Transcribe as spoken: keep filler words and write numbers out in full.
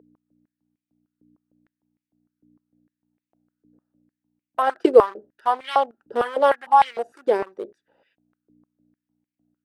Antigon, tanrılar, tanrılar bu hale nasıl geldik?